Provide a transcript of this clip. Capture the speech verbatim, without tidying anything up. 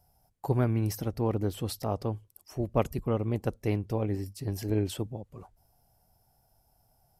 Come amministratore del suo stato, fu particolarmente attento alle esigenze del suo popolo.